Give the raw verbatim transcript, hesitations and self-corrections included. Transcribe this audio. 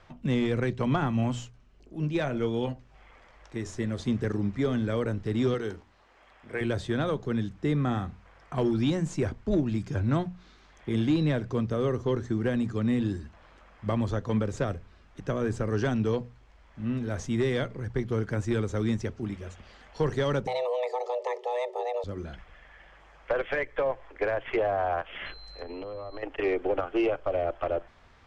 eh, retomamos un diálogo que se nos interrumpió en la hora anterior relacionado con el tema audiencias públicas, ¿no? En línea al contador Jorge Urani, con él vamos a conversar. Estaba desarrollando mmm, las ideas respecto del que han sido las audiencias públicas. Jorge, ahora tenemos un mejor contacto, ¿eh? Podemos hablar. Perfecto, gracias nuevamente, buenos días para, para